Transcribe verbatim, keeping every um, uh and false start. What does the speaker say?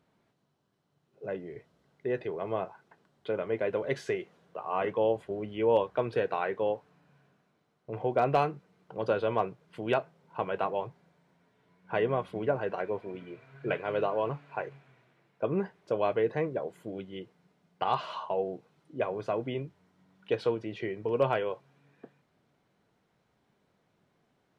例如呢一條咁啊，最後尾計到 x 大過負二喎，今次係大過，咁好簡單，我就係想問負一係咪答案？係啊嘛，負一係大過負二，零係咪答案咯？係，咁咧就話俾你聽，由負二打後右手邊嘅數字全部都係喎。